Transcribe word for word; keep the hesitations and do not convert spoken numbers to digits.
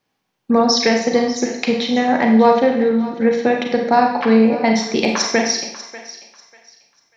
Most residents of Kitchener and Waterloo refer to the parkway as the Expressway.